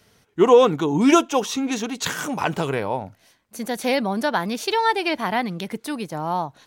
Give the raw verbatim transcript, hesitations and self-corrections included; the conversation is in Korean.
요런 그 의료 쪽 신기술이 참 많다 그래요. 진짜 제일 먼저 많이 실용화되길 바라는 게 그쪽이죠.